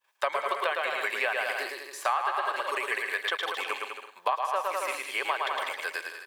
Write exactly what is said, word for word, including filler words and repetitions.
தமிழ் புத்தாண்டில் வெளியான இது சாதக மதிப்புரைகளை பெற்ற போதிலும் பாக்ஸ் ஆபீஸில் ஏமாற்றம் அளித்தது.